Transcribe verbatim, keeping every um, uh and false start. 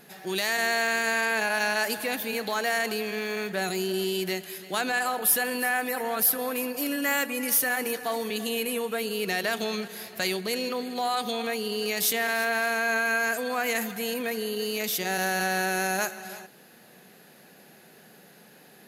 أولئك في ضلال بعيد وما أرسلنا من رسول إلا بلسان قومه ليبين لهم فيضل الله من يشاء ويهدي من يشاء